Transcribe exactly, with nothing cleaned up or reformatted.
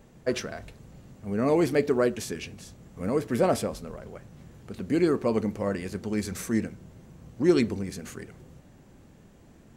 right track, and we don't always make the right decisions. We don't always present ourselves in the right way. But the beauty of the Republican Party is it believes in freedom, really believes in freedom.